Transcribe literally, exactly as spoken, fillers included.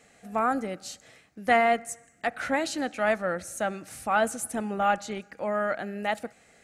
advantage that a crash in a driver, some file system logic or a network